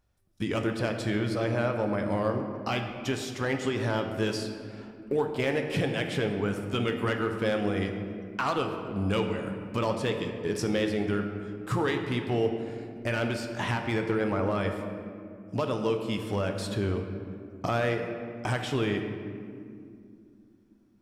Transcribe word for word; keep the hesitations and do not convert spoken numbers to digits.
The other tattoos I have on my arm, I just strangely have this organic connection with the McGregor family out of nowhere, but I'll take it. It's amazing. They're great people, and I'm just happy that they're in my life. But a low-key flex, too. I actually